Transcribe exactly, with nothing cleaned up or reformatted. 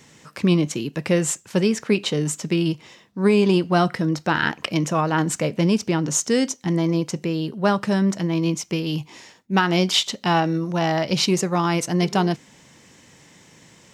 community, because for these creatures to be really welcomed back into our landscape, they need to be understood and they need to be welcomed and they need to be managed um, where issues arise. And they've done a